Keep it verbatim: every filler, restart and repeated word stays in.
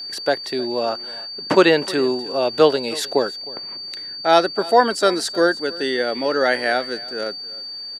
expect to uh, put into uh, building a squirt? Uh, the performance on the squirt with the uh, motor I have, it uh,